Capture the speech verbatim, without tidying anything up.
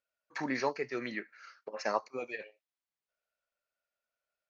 tous les gens qui étaient au milieu. Donc c'est un peu aberrant.